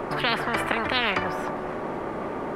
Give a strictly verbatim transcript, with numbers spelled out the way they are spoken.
Nos próximos trinta anos.